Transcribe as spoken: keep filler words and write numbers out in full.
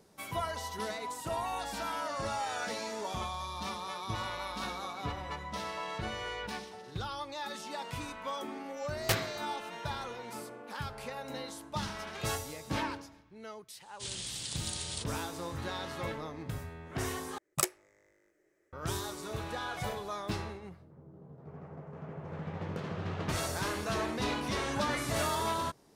First-rate sorcerer you are. Long as you keep them way off balance, how can they spot you got no talent? Razzle dazzle them, razzle dazzle them, and they'll make you a star.